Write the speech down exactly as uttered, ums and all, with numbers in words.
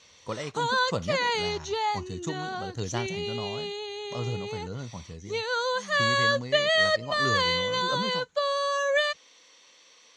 Có lẽ công thức chuẩn nhất là khoảng trời chung ấy, và thời gian dành cho nó ấy, bao giờ nó phải lớn hơn khoảng trời riêng. Thì như thế nó mới là cái ngọn lửa để nó ấm được trong.